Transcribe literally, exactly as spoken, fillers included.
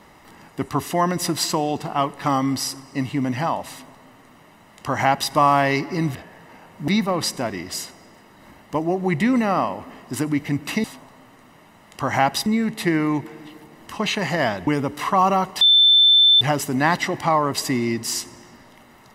the performance of soul to outcomes in human health, perhaps by in vivo studies. But what we do know is that we continue, perhaps continue to push ahead with a product that has the natural power of seeds